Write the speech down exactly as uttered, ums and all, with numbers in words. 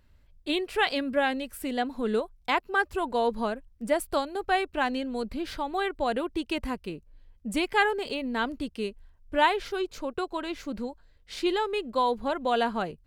Intraembryonic Silam হল একমাত্র গহ্বর যা স্তন্যপায়ী প্রাণীর মধ্যে সময়ের পরেও টিকে থাকে, যে কারণে এর নামটিকে প্রায়শই ছোট করে শুধু সিলমিক গহ্বর বলা হয়।